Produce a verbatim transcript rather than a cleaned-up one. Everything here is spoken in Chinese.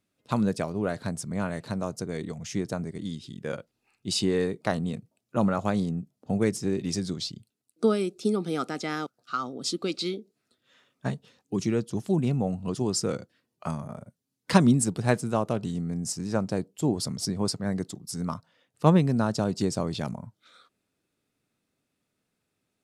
他们的角度来看，怎么样来看到这个永续的这样的一个议题的一些概念。让我们来欢迎洪桂芝理事主席。各位听众朋友大家好，我是桂芝。哎，我觉得主妇联盟合作社呃，看名字不太知道到底你们实际上在做什么事情或什么样的一个组织吗？方便跟大家介绍一下吗？